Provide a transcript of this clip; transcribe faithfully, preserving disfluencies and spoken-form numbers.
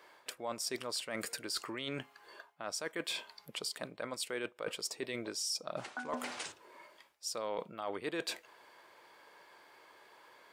one signal strength to this green uh, circuit. I just can demonstrate it by just hitting this uh, clock. So now we hit it.